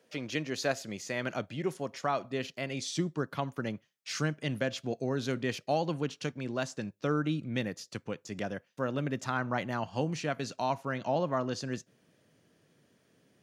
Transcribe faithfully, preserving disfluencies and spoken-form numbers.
ginger sesame salmon, a beautiful trout dish, and a super comforting shrimp and vegetable orzo dish, all of which took me less than thirty minutes to put together. For a limited time right now, Home Chef is offering all of our listeners